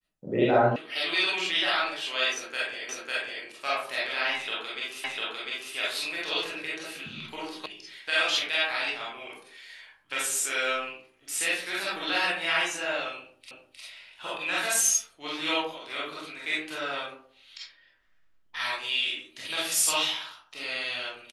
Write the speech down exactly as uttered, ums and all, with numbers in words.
بعيد عنك. حلوة مش بعيدة عنك شوية، صدقني صدقني انت تعرف تعملها عادي لو كملت فيها لو كملت فيها، خصوصا ان انت قلت انك انت في الكورة القدم ده انا بشجعك عليها عموما. بس آم، بس هي فكرتها كلها ان هي عايزة هو نفس ولياقة، لياقة انك انت يعني تتنفس صح، ت-